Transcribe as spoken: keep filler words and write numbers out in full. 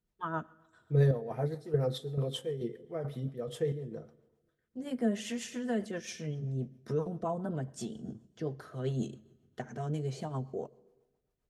吗？没有，我还是基本上吃那个脆，外皮比较脆硬的。那个湿湿的，就是你不用包那么紧就可以达到那个效果。